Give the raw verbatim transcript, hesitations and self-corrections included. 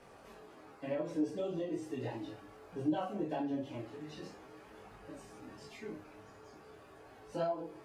And ever since there's no limits to the dungeon. There's nothing the dungeon can't do. It's just, it's, it's true. So,